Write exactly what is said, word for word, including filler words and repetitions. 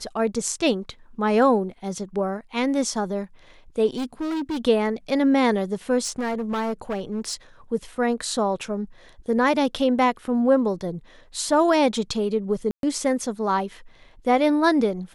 are distinct, my own, as it were, and this other, they equally began in a manner the first night of my acquaintance with Frank Saltram, the night I came back from Wimbledon, so agitated with a new sense of life, that in London,